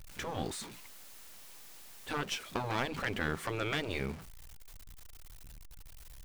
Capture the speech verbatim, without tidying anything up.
Tools. Touch Align Printer from the menu.